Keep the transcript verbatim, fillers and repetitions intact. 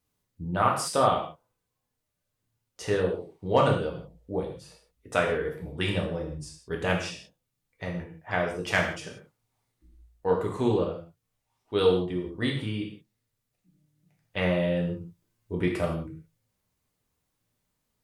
not stop till one of them wins. It's either if Melina wins Redemption and has the championship, or Kukula will do a repeat and will become